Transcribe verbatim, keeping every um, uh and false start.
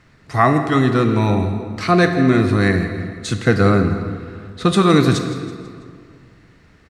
광우병이든 뭐 탄핵 국면에서의 집회든 서초동에서